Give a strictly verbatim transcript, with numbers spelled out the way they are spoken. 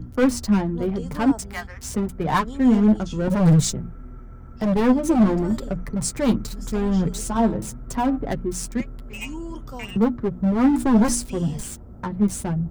First time they had come together since the afternoon of revolution, and there was a moment of constraint during which Silas tugged at his streaked beard and looked with mournful wistfulness at his son.